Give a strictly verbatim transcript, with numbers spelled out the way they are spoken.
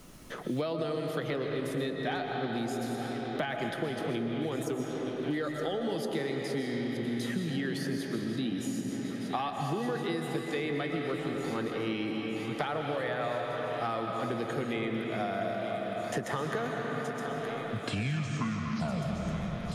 Well known for Halo Infinite, that released back in twenty twenty-one, so we are almost getting to two years since release. Uh, rumor is that they might be working on a battle royale uh, under the codename uh, Tatanka. Do you